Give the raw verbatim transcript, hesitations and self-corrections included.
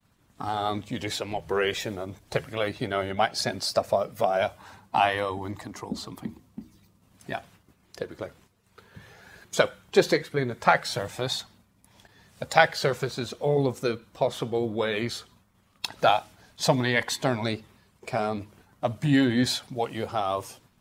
and you do some operation, and typically, you know, you might send stuff out via I O and control something. Yeah, typically. So, just to explain attack surface, attack surface is all of the possible ways that somebody externally can abuse what you have